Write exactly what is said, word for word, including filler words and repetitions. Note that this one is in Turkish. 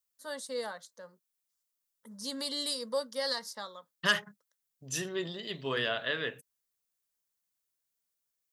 Son şeyi açtım. Cimilli İbo gel aşalım. Heh. Cimilli İbo ya evet.